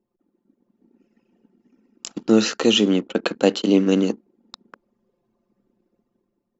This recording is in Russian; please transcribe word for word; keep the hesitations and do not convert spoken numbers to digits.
ну расскажи мне про копателей монет.